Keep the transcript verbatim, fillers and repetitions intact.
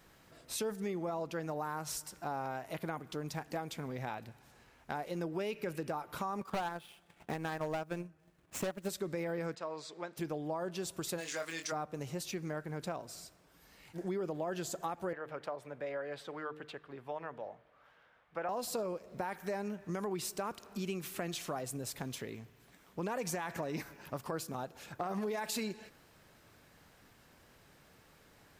served me well during the last uh, economic downturn we had. Uh, in the wake of the dot-com crash and nine eleven, San Francisco Bay Area hotels went through the largest percentage revenue drop in the history of American hotels. We were the largest operator of hotels in the Bay Area, so we were particularly vulnerable. But also, back then, remember, we stopped eating French fries in this country. Well, not exactly, of course not. Um, we actually